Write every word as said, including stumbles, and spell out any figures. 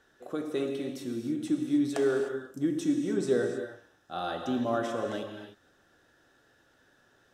Quick thank you to YouTube user, YouTube user, uh, D Marshall.